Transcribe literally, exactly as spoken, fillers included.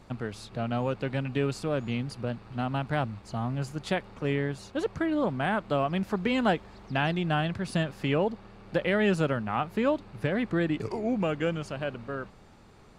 Jumpers. Don't know what they're gonna do with soybeans, but not my problem. As long as the check clears. There's a pretty little map though. I mean, for being like ninety-nine percent field, the areas that are not field, very pretty. Oh my goodness, I had to burp.